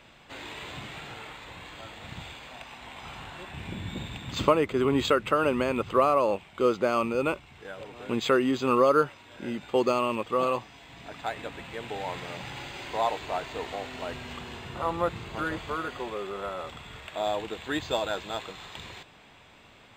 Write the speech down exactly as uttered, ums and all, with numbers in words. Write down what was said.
It's funny because when you start turning, man, the throttle goes down, doesn't it? Yeah, a little bit. When you start using the rudder, yeah. You pull down on the throttle. I tightened up the gimbal on the throttle side so it won't like... How much free vertical does it have? Uh, with the three saw it has nothing.